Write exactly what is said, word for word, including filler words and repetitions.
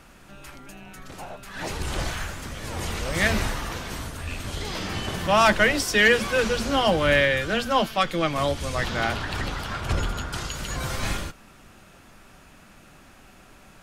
Going in. Fuck, are you serious? Dude, there's no way. There's no fucking way my ult went like that.